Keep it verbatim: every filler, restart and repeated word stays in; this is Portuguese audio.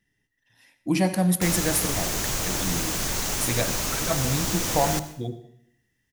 O jaca é uma experiência gastronômica, eu diria. Você ga- paga muito, come pouco.